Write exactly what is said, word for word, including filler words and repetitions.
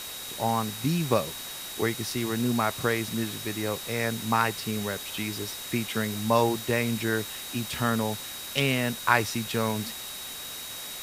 on Vevo, where you can see Renew My Praise music video and my team reps Jesus, featuring Mo, Danger, Eternal, and Icy Jones.